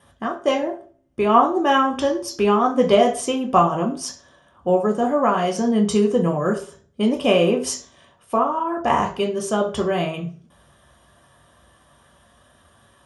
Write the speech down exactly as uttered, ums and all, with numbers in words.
Out there, beyond the mountains, beyond the Dead Sea bottoms, over the horizon and to the north, in the caves, far back in the subterrane,